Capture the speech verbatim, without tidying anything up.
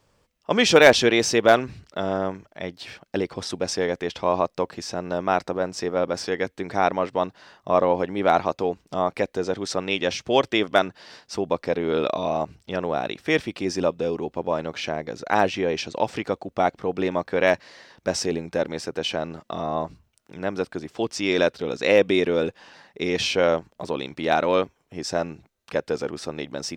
A műsor első részében uh, egy elég hosszú beszélgetést hallhattok, hiszen Márta Bencével beszélgettünk hármasban arról, hogy mi várható a kétezer-huszonnégyes sportévben. Szóba kerül a januári férfi kézilabda Európa-bajnokság, az Ázsia és az Afrika kupák problémaköre. Beszélünk természetesen a nemzetközi foci életről, az é béről és az olimpiáról, hiszen kétezer-huszonnégyben